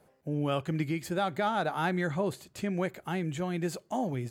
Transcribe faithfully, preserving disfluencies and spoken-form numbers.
Welcome to Geeks Without God. I'm your host, Tim Wick. I am joined as always